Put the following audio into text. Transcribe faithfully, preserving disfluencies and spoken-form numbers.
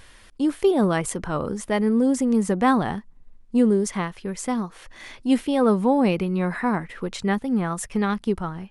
You feel, I suppose, that in losing Isabella, you lose half yourself. You feel a void in your heart which nothing else can occupy.